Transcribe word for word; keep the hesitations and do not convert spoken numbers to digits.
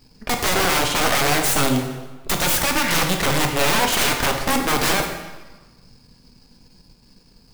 Preparation L L C. To discover how you can have your own shop for food builder,